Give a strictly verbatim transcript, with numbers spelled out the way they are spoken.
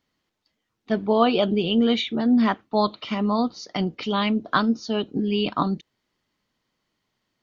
The boy and the Englishman had bought camels and climbed uncertainly onto them.